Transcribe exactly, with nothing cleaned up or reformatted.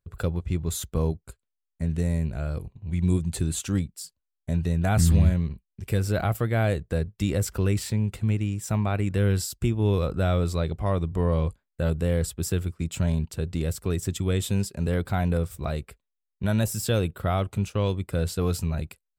A couple of people spoke, and then uh, we moved into the streets. And then that's mm-hmm. when, because I forgot the de-escalation committee, somebody, there's people that was like a part of the borough that are there specifically trained to de-escalate situations. And they're kind of like, not necessarily crowd control, because it wasn't like